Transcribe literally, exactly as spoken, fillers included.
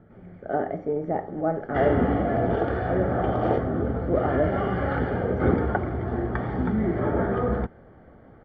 Uh, I think that one hour, two hours.